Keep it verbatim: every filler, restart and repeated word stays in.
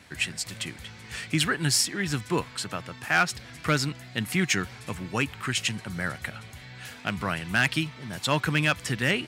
Research Institute. He's written a series of books about the past, present, and future of white Christian America. I'm Brian Mackey, and that's all coming up today